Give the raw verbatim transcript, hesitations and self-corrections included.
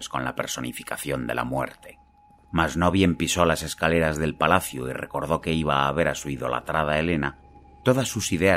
con la personificación de la muerte. Mas no bien pisó las escaleras del palacio y recordó que iba a ver a su idolatrada Helena, todas sus ideas